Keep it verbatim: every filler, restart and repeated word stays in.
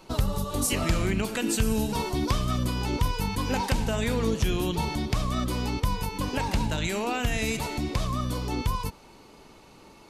Si più in canzone la cantario lo giorno, la cantario a lei.